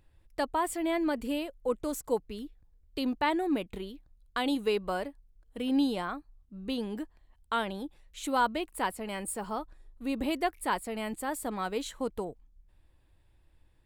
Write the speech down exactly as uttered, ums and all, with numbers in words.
तपासण्यांमध्ये otoscopy, tympanometry आणि weber, रिनिया, Bing आणि Schwabach चाचण्यांसह विभेदक चाचण्यांचा समावेश होतो.